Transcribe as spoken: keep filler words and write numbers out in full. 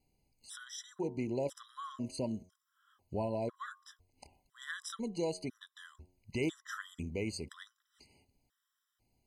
so she would be left alone some while I worked. We had some adjusting to do, day trading basically.